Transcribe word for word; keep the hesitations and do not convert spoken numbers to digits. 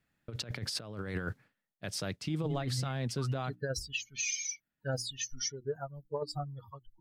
Biotech Accelerator at cytiva life sciences dot com. دستش روش دستش روش شده اما باز هم میخواد